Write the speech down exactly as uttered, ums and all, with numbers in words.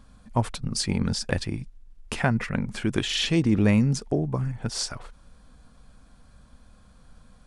I often see Miss Etty cantering through the shady lanes all by herself.